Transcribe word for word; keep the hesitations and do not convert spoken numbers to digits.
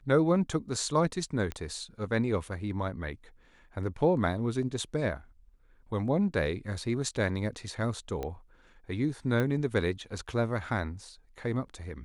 No one took the slightest notice of any offer he might make, and the poor man was in despair, when one day, as he was standing at his house door, a youth known in the village as Clever Hans came up to him.